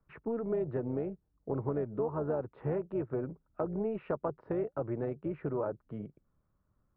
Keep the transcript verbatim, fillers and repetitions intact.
नागपुर में जन्मे उन्होंने दो हज़ार छह की फिल्म अग्नि शपथ से अभिनय की शुरुआत की।